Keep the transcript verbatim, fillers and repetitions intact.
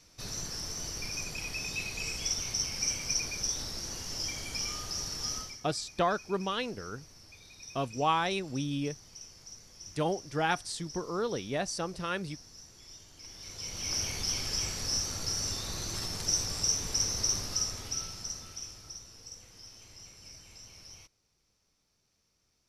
A stark reminder of why we don't draft super early. Yes, sometimes you...